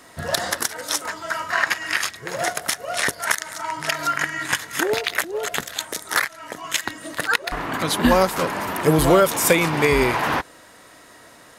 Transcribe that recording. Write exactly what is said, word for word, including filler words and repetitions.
It's worth it. It was worth seeing their